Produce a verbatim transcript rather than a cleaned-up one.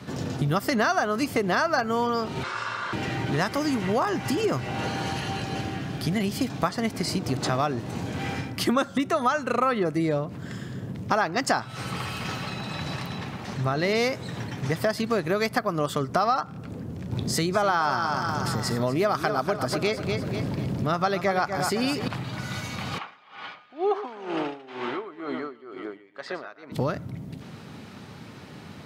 Y no hace nada, no dice nada, no, no... Le da todo igual, tío. ¿Qué narices pasa en este sitio, chaval? Qué maldito mal rollo, tío. ¡Hala, engancha! Vale. Voy a hacer así porque creo que esta cuando lo soltaba se iba a la... Se, se volvía a bajar la puerta, así que más vale que haga así. Casi me da tiempo, ¿eh?